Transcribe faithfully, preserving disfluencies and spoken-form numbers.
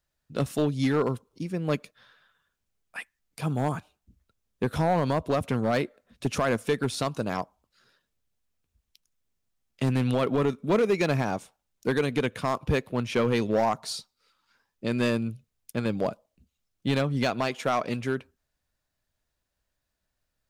a full year, or even like, like, come on. They're calling him up left and right to try to figure something out. And then what what are, what are they going to have? They're going to get a comp pick when Shohei walks. And then and then what? You know, you got Mike Trout injured.